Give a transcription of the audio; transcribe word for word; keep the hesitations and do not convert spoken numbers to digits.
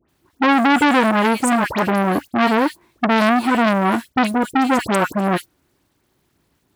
बै धोरोमारि जाना थादोंमोन आरो बेनि हारिमुआ तिब्बती जाथायाखैमोन।